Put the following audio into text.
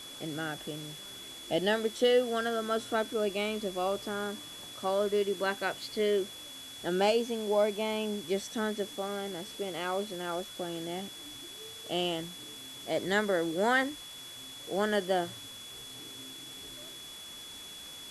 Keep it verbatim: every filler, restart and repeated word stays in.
in my opinion. At number two, one of the most popular games of all time, Call of Duty Black Ops two. Amazing war game, just tons of fun. I spent hours and hours playing that. And at number one, one of the